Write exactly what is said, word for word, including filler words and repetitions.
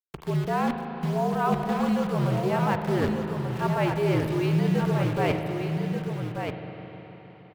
खुन्दा न'आव रावखौबो लोगो मोनलिया माथो थाबायदे जयैनो लोगो मोनबाय जयैनो लोगो मोनबाय